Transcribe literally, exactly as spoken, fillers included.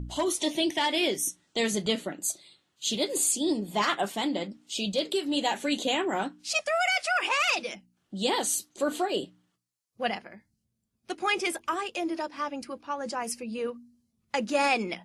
supposed to think that is? There's a difference. She didn't seem that offended. She did give me that free camera. She threw it at your head! Yes, for free. Whatever. The point is, I ended up having to apologize for you. Again.